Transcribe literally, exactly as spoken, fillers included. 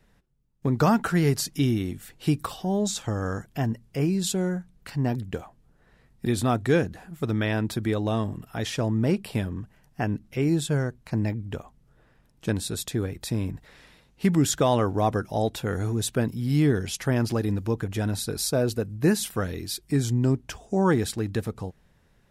When God creates Eve, he calls her an ezer kenegdo. It is not good for the man to be alone. I shall make him an ezer kenegdo. Genesis two eighteen. Hebrew scholar Robert Alter, who has spent years translating the book of Genesis, says that this phrase is notoriously difficult.